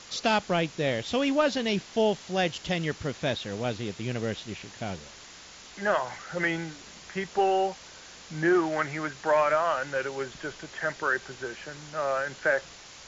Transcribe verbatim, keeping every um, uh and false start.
Stop right there. So he wasn't a full-fledged tenure professor, was he, at the University of Chicago? No. I mean, people knew when he was brought on that it was just a temporary position. Uh, in fact,